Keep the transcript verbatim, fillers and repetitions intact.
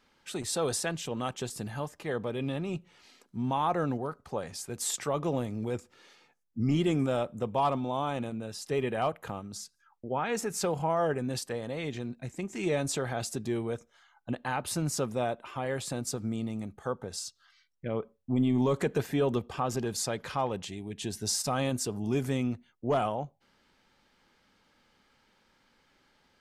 actually so essential, not just in healthcare, but in any modern workplace that's struggling with meeting the, the bottom line and the stated outcomes. Why is it so hard in this day and age? And I think the answer has to do with an absence of that higher sense of meaning and purpose. You know, when you look at the field of positive psychology, which is the science of living well,